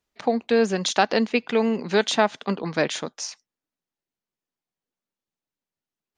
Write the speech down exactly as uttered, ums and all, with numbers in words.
Punkte sind Stadtentwicklung, Wirtschaft und Umweltschutz.